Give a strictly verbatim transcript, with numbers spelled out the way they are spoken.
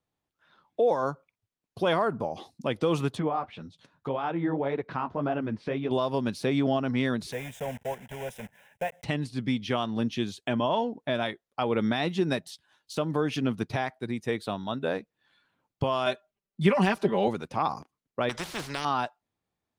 or play hardball. Like, those are the two options. Go out of your way to compliment him and say you love him and say you want him here and say he's so important to us. And that tends to be John Lynch's M O. And I, I would imagine that's some version of the tack that he takes on Monday. But you don't have to go over the top, right? This is not